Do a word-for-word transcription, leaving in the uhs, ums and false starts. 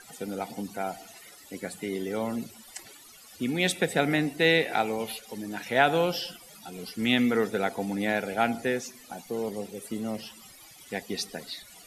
de la Junta de Castilla y León, y muy especialmente a los homenajeados, a los miembros de la comunidad de regantes, a todos los vecinos que aquí estáis.